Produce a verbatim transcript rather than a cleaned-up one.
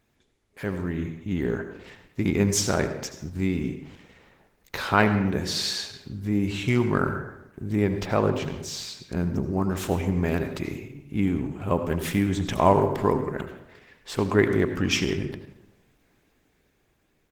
every year. The insight, the kindness, the humor, the intelligence, and the wonderful humanity you help infuse into our program. So greatly appreciated.